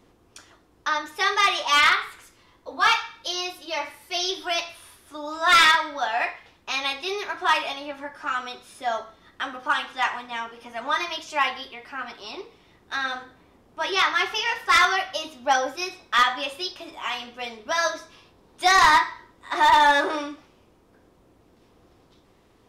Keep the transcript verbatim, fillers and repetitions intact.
Um, somebody asks, what is your favorite flower? And I didn't reply to any of her comments, so I'm replying to that one now because I want to make sure I get your comment in. Um, but yeah, my favorite flower is roses, obviously, because I am Bryn Rose. Duh! Um,